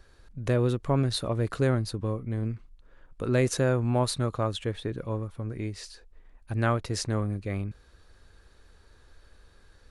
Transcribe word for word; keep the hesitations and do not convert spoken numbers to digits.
There was a promise of a clearance about noon, but later more snow clouds drifted over from the east, and now it is snowing again.